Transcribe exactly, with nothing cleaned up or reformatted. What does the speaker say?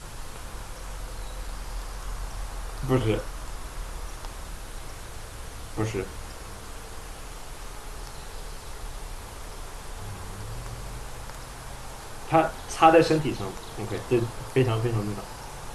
不是，不是，它插在身体上 ，OK， 这非常非常重要。